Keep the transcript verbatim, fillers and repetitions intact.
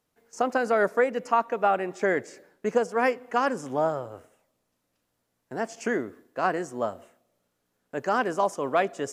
sometimes are afraid to talk about in church because, right, God is love. And that's true. God is love. But God is also righteous